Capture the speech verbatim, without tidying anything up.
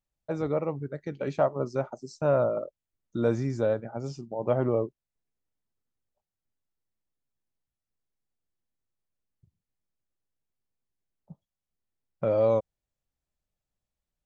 عايز اجرب هناك العيشه عامله ازاي، حاسسها لذيذه يعني، حاسس الموضوع حلو قوي. اه.